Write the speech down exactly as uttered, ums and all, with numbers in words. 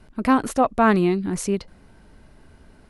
I can't stop bannying, I said.